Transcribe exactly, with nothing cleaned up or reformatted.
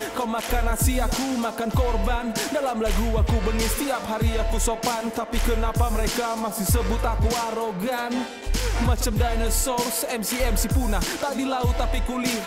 Kau makan nasi, aku makan korban. Dalam lagu aku bengis, setiap hari aku sopan. Tapi kenapa mereka masih sebut aku arogan? Macam dinosaurus, M C M C punah. Tak di laut tapi kuliah